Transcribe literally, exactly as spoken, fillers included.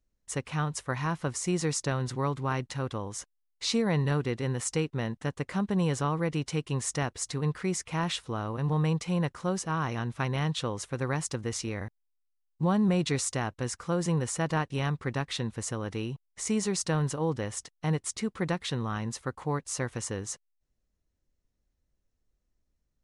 accounts for half of Caesarstone's worldwide totals. Sheeran noted in the statement that the company is already taking steps to increase cash flow and will maintain a close eye on financials for the rest of this year. One major step is closing the Sedat-Yam production facility, Caesarstone's oldest, and its two production lines for quartz surfaces.